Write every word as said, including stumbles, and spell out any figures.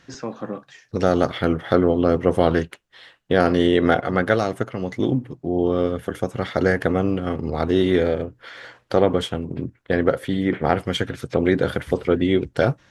لسه ما اتخرجتش. لا لا، حلو حلو والله، برافو عليك. يعني م- مجال على فكرة مطلوب، وفي الفترة الحالية كمان عليه طلب، عشان يعني بقى في عارف مشاكل في التمريض آخر فترة دي وبتاع.